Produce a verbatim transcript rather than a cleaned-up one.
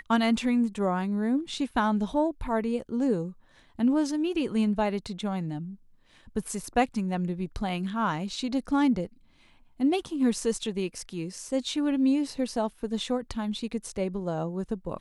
On entering the drawing-room, she found the whole party at loo, and was immediately invited to join them. But suspecting them to be playing high, she declined it, and making her sister the excuse, said she would amuse herself for the short time she could stay below with a book.